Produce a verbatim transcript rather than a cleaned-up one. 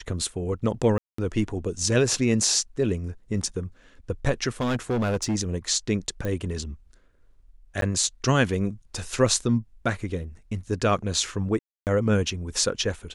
comes forward, not borrowing from the people, but zealously instilling into them the petrified formalities of an extinct paganism, and striving to thrust them back again into the darkness from which they are emerging with such effort.